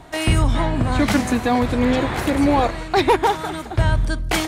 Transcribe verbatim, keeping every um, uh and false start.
Что красота, вот у меня рук фермуар.